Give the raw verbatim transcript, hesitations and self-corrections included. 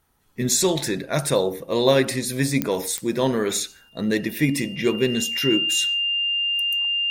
Insulted, Ataulf allied his Visigoths with Honorius and they defeated Jovinus' troops.